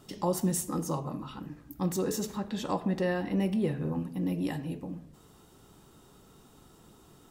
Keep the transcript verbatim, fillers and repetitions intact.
ausmisten und sauber machen. Und so ist es praktisch auch mit der Energieerhöhung, Energieanhebung.